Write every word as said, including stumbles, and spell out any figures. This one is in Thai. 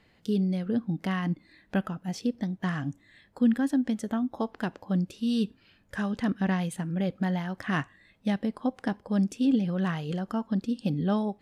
กินในเรื่องของการประกอบอาชีพต่างๆคุณก็จำเป็นจะต้องคบกับคนที่เขาทำอะไรสำเร็จมาแล้วค่ะอย่าไปคบกับคนที่เหลวไหลแล้วก็คนที่เห็นโลก